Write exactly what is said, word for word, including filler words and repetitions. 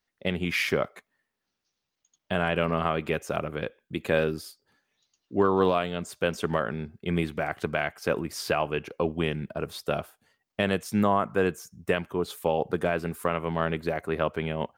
and he's shook. And I don't know how he gets out of it because we're relying on Spencer Martin in these back-to-backs to at least salvage a win out of stuff. And it's not that it's Demko's fault. The guys in front of him aren't exactly helping out.